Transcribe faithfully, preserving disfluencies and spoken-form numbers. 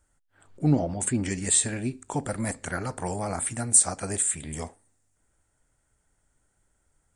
Un uomo finge di essere ricco per mettere alla prova la fidanzata del figlio.